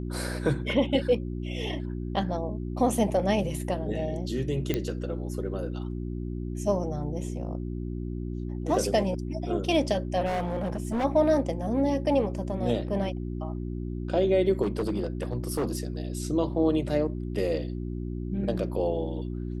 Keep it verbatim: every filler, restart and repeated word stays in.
であの、コンセントないですからね。ね、充電切れちゃったらもうそれまでだ。そうなんですよ。なんかでも、確かに充う電切れん。ちゃったらもうなんかスマホなんて何の役にも立たなね、くないですか？海外旅行行った時だって本当そうですよね。スマホに頼って、うなんかん。こう、